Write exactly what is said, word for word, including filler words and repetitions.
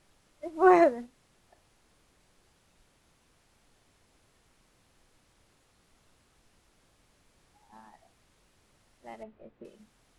Se puede. Claro, claro que sí.